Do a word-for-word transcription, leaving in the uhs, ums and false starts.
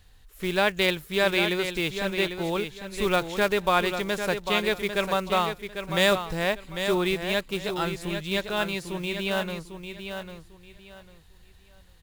Philadelphia railway station दे कोल सुरक्षा दे बारे च में सच्चैं गै फिकरमंद आं। में उत्थै चोरी दियां किश अनसुलझियां क्हानियां सुनी दियां न।